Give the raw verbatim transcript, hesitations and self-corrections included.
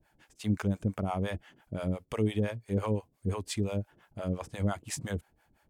s tím klientem právě projde jeho, jeho cíle, vlastně jeho nějaký směr.